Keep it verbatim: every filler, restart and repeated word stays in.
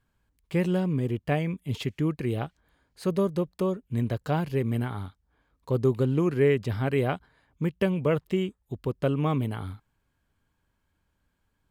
Kerala maritime institute ᱨᱮᱭᱟᱜ ᱥᱚᱫᱚᱨ ᱫᱚᱯᱛᱚᱨ ᱱᱤᱱᱫᱟᱠᱟᱨ ᱨᱮ ᱢᱮᱱᱟᱜᱼᱟ, ᱠᱳᱫᱩᱝᱜᱟᱞᱞᱩᱨ ᱨᱮ, ᱡᱟᱦᱟᱸ ᱨᱮᱭᱟᱜ ᱢᱤᱫᱴᱟᱝ ᱵᱟᱹᱲᱛᱤ ᱩᱯᱚᱛᱟᱞᱢᱟ ᱢᱮᱱᱟᱜᱼᱟ ᱾